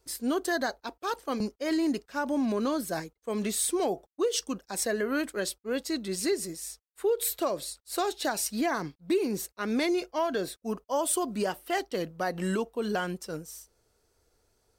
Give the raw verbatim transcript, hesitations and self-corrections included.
It's noted that apart from inhaling the carbon monoxide from the smoke, which could accelerate respiratory diseases, foodstuffs such as yam, beans, and many others could also be affected by the local lanterns.